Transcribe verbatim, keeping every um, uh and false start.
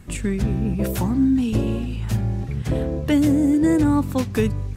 Tree for me. Been an awful good